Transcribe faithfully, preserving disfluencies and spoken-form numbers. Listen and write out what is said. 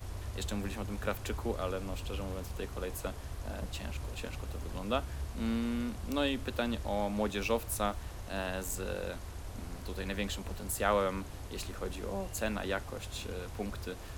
Jeszcze mówiliśmy o tym Krawczyku, ale no szczerze mówiąc w tej kolejce e, ciężko, ciężko to wygląda. Mm, no i pytanie o młodzieżowca e, z tutaj największym potencjałem, jeśli chodzi o cenę, jakość, punkty,